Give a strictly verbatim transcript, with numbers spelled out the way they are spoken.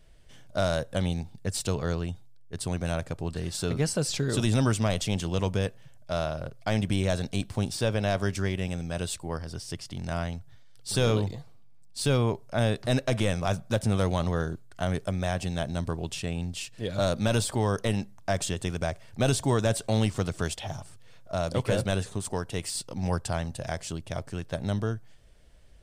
Uh, I mean, it's still early. It's only been out a couple of days. So I guess that's true. So these numbers might change a little bit. Uh, IMDb has an eight point seven average rating, and the Metascore has a sixty-nine. So, really? so uh, and again, I, that's another one where I imagine that number will change. Yeah. Uh, Metascore, and actually, I take that back. Metascore, that's only for the first half uh, because okay. Metascore takes more time to actually calculate that number.